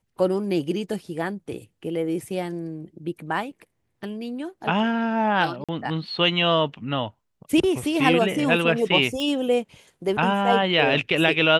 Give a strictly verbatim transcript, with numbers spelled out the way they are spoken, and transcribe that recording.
con un negrito gigante que le decían Big Mike al niño, al Ah, un, protagonista. un sueño, no, Sí, sí, es algo así, posible, un algo sueño así. posible de Blind Ah, Side, ya, el creo. que, la Sí, que lo